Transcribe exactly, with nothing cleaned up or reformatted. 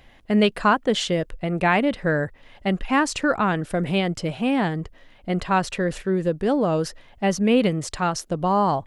And they caught the ship and guided her, and passed her on from hand to hand, and tossed her through the billows as maidens toss the ball.